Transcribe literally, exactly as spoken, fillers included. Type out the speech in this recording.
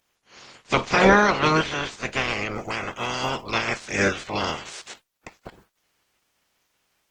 The player loses the game when all life is lost.